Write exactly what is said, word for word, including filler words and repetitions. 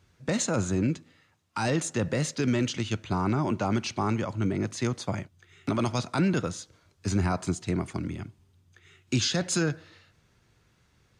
besser sind als der beste menschliche Planer und damit sparen wir auch eine Menge C O zwei. Aber noch was anderes ist ein Herzensthema von mir. Ich schätze